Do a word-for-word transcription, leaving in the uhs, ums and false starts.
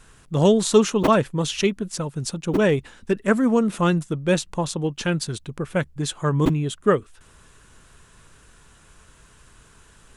The whole social life must shape itself in such a way that everyone finds the best possible chances to perfect this harmonious growth.